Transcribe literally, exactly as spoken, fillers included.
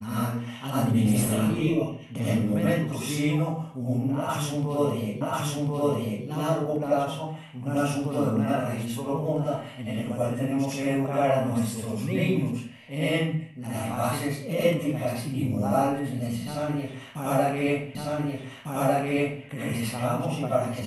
administrativo del momento, sino un asunto de, un asunto de largo plazo, un asunto de una raíz profunda en el cual tenemos que educar a nuestros niños en las bases éticas y morales necesarias para que, para que crezcamos y para que